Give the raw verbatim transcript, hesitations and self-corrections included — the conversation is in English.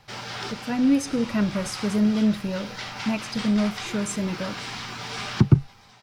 The primary school campus was in Lindfield, next to the North Shore Synagogue.